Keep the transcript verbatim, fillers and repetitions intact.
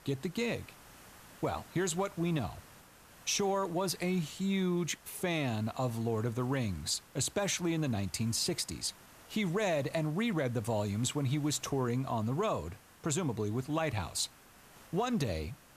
get the gig? Well, here's what we know. Shore was a huge fan of Lord of the Rings, especially in the nineteen sixties. He read and reread the volumes when he was touring on the road, presumably with Lighthouse. One day,